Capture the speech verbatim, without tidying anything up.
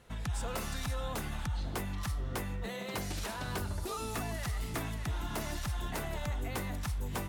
Solo tú y yo. Eh, ya. Tú, eh, eh, eh,